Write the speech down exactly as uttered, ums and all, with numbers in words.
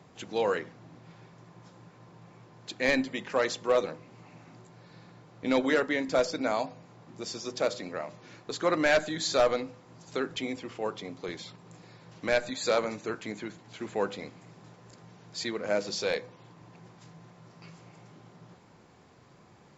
to glory, and to be Christ's brethren. You know, we are being tested now. This is the testing ground. Let's go to Matthew seven, thirteen through fourteen, please. Matthew seven, thirteen through fourteen. See what it has to say.